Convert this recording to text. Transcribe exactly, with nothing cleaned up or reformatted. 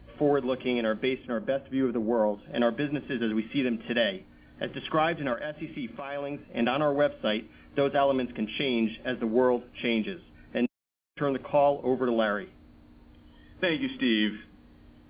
forward-looking and are based on our best view of the world and our businesses as we see them today. As described in our S E C filings and on our website, those elements can change as the world changes. And now I turn the call over to Larry. Thank you, Steve.